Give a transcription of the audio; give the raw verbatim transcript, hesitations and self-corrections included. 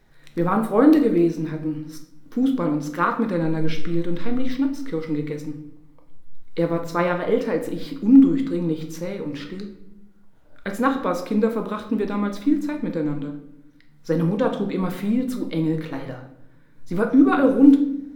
Wir waren Freunde gewesen, hatten Fußball und Skat miteinander gespielt und heimlich Schnapskirschen gegessen. Er war zwei Jahre älter als ich, undurchdringlich, zäh und still. Als Nachbarskinder verbrachten wir damals viel Zeit miteinander. Seine Mutter trug immer viel zu enge Kleider. Sie war überall rund